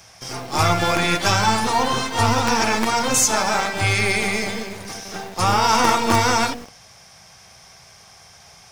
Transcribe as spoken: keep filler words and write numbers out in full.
Amore dano armasani.